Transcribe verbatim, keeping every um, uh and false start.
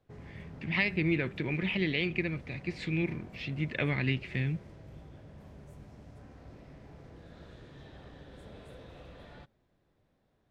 بتبقى حاجه جميله وبتبقى مريحه للعين كده، ما بتعكسش نور شديد قوي عليك، فاهم؟